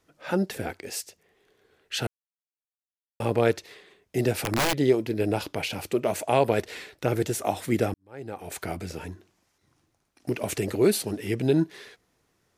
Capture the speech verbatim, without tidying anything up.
Handwerk ist. Arbeit in der Familie und in der Nachbarschaft und auf Arbeit, da wird es auch wieder meine Aufgabe sein. Und auf den größeren Ebenen